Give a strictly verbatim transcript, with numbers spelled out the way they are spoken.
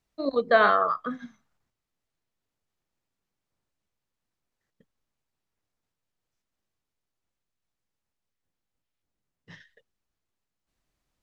Muta.